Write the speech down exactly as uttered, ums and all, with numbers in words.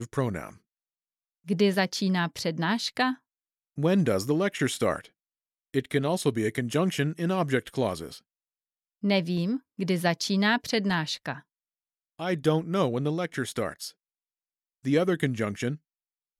pronoun. Kdy začíná přednáška? When does the lecture start? It can also be a conjunction in object clauses. Nevím, kdy začíná přednáška. I don't know when the lecture starts. The other conjunction,